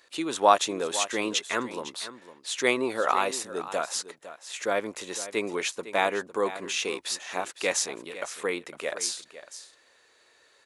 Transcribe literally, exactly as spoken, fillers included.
She was watching those strange emblems, straining her eyes to the dusk, striving to distinguish the battered, broken shapes, half guessing, yet afraid to guess.